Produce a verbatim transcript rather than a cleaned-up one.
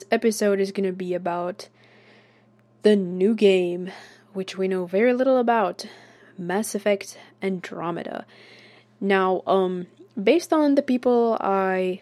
episode is going to be about the new game, which we know very little about, Mass Effect Andromeda. Now, um, based on the people I